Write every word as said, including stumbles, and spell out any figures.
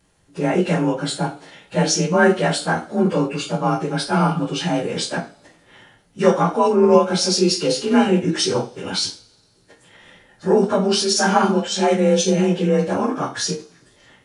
ikäluokasta kärsii vaikeasta kuntoutusta vaativasta hahmotushäiriöstä. Joka koululuokassa siis keskimäärin yksi oppilas. Ruuhkabussissa hahmotushäiriöisiä henkilöitä on kaksi.